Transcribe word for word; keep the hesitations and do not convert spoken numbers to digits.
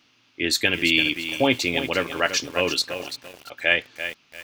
is going to be pointing in whatever direction the boat is going. Okay.